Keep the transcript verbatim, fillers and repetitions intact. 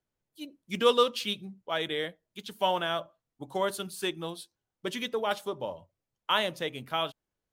you, you do a little cheating while you're there. Get your phone out, record some signals, but you get to watch football. I am taking college